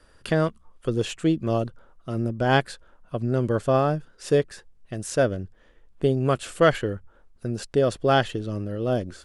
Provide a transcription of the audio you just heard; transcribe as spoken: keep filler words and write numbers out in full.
Count for the street mud on the backs of number five, six, and seven being much fresher than the stale splashes on their legs.